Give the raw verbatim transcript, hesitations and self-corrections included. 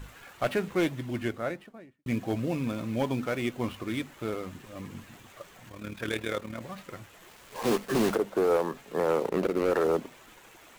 Acest proiect de buget are ceva din comun în modul în care e construit în, în înțelegerea dumneavoastră? Cred că, într-adevăr,